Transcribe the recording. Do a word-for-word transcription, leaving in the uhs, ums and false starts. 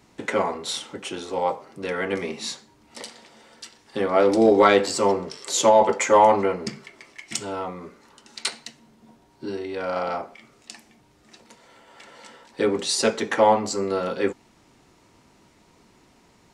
pecans, which is like their enemies. Anyway, the war wages on Cybertron and um, the uh, evil Decepticons and the evil